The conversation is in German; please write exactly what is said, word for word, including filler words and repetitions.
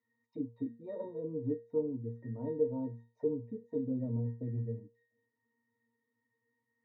konstituierenden Sitzung des Gemeinderats zum Vizebürgermeister gewählt.